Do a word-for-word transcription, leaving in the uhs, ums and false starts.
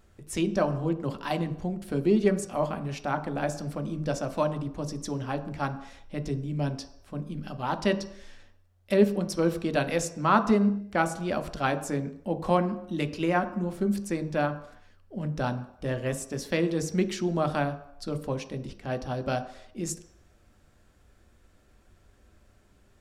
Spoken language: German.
Zehnter und holt noch einen Punkt für Williams. Auch eine starke Leistung von ihm, dass er vorne die Position halten kann, hätte niemand von ihm erwartet. elf und zwölf geht an Aston Martin, Gasly auf dreizehn, Ocon, Leclerc nur fünfzehnter und dann der Rest des Feldes. Mick Schumacher, zur Vollständigkeit halber, ist